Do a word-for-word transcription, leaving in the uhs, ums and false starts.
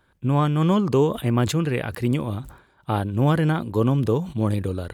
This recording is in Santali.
ᱱᱚᱶᱟ ᱱᱚᱱᱚᱞ ᱫᱚ ᱮᱢᱟᱡᱚᱱ ᱨᱮ ᱟᱹᱠᱷᱨᱤᱧᱚᱜᱼᱟ ᱟᱨ ᱱᱚᱶᱟ ᱨᱮᱱᱟᱜ ᱜᱚᱱᱚᱝ ᱫᱚ ᱢᱚᱲᱮ ᱰᱚᱞᱟᱨ ᱾